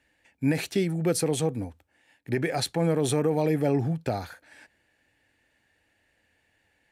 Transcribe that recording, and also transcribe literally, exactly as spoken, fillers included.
Nechtějí vůbec rozhodnout. Kdyby aspoň rozhodovali ve lhůtách.